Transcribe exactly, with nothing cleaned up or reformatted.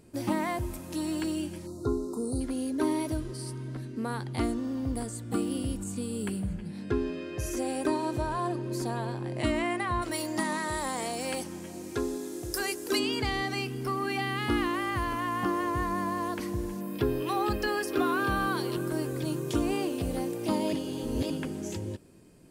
hetki, kui pimedust ma endas peitsin, seda valusa enam ei näe. Kõik minevikku jääb, muutus maailm, kõik nii kiirelt käis.